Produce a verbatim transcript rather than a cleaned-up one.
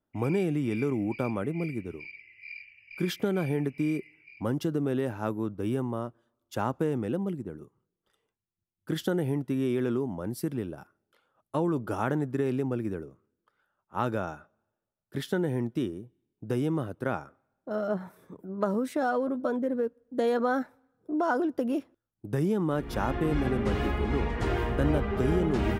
ಮನೆಯಲ್ಲಿ ಎಲ್ಲರೂ ಊಟ ಮಾಡಿ ಮಲಗಿದರು. ಕೃಷ್ಣನ ಹೆಂಡತಿ ಮಂಚದ ಮೇಲೆ ಹಾಗೂ ದಯ್ಯಮ್ಮ ಚಾಪೆಯ ಮೇಲೆ ಮಲಗಿದಳು. ಕೃಷ್ಣನ ಹೆಂಡತಿಗೆ ಏಳಲು ಮನಸ್ಸಿರಲಿಲ್ಲ. ಅವಳು ಗಾಢ ನಿದ್ರೆಯಲ್ಲಿ ಮಲಗಿದಳು. ಆಗ ಕೃಷ್ಣನ ಹೆಂಡತಿ ದಯ್ಯಮ್ಮ ಹತ್ರ, ಬಹುಶಃ ಅವರು ಬಂದಿರಬೇಕು, ದಯ್ಯಮ್ಮ ಬಾಗಿಲು ತೆಗಿ. ದಯ್ಯಮ್ಮ ಚಾಪೆಯ ಮೇಲೆ ಮಲಗಿಕೊಂಡು ತನ್ನ ಕೈಯನ್ನು